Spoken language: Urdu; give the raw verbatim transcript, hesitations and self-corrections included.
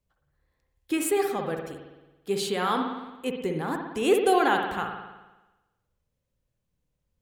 کسے خبر تھی کہ شیام اتنا تیز دوڑاک تھا؟